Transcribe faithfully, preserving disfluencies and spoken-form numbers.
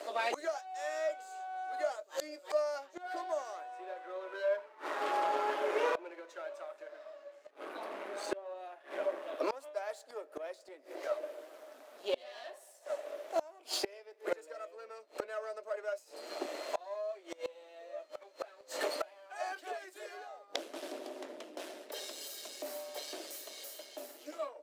We got eggs. We got FIFA. Come on. See that girl over there? I'm gonna go try and talk to her. So, uh, I must ask you a question. Yes? Uh, shave it. We just got off the limo, but now we're on the party bus. Oh, yeah. Bounce, bounce. M K Z! Yo!